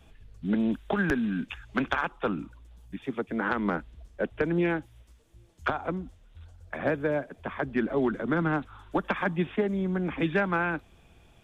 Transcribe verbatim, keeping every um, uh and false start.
من كل ال... من تعطل بصفة عامة التنمية قائم. هذا التحدي الأول أمامها، والتحدي الثاني من حزامها